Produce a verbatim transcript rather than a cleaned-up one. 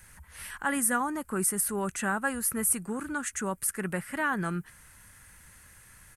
Ali za one koji se suočavaju s nesigurnošću opskrbe hranom,